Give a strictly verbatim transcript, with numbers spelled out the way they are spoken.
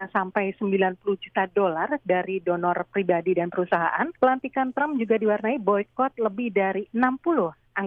sampai sembilan puluh juta dolar dari donor pribadi dan perusahaan. Pelantikan Trump juga diwarnai boykot lebih dari enam puluh